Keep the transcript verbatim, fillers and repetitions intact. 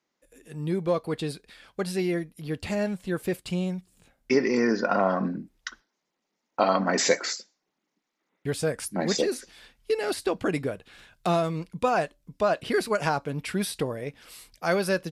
new book, which is, what is it, your, your tenth, your fifteenth? It is um, uh, my sixth. Your sixth, my which sixth. is, you know, still pretty good. Um, but, but here's what happened. True story. I was at the